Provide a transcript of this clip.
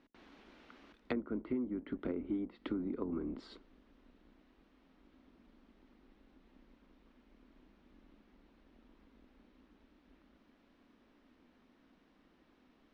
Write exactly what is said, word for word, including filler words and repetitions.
and continue to pay heed to the omens.